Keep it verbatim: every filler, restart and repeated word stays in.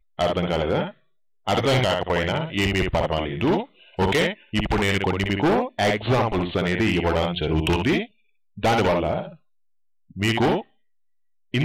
అర్థం కాలేదా? అర్థం కాకపోయినా ఏమీ పర్వాలేదు. ఓకే, ఇప్పుడు నేను కొన్ని మీకు ఎగ్జాంపుల్స్ అనేది ఇవ్వడం జరుగుతుంది. దానివల్ల మీకు